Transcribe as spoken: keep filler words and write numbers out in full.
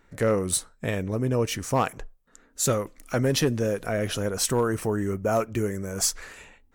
goes and let me know what you find. So I mentioned that I actually had a story for you about doing this.